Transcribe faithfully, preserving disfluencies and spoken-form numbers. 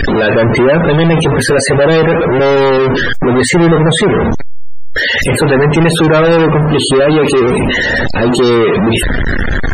la cantidad también hay que empezar a separar lo, lo que sirve y lo que no sirve. Esto también tiene su grado de complejidad, ya que hay que